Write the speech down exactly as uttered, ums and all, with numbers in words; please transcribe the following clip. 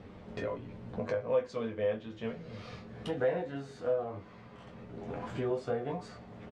you know, you, okay. Like some of the advantages, Jimmy? Advantages, um, fuel savings.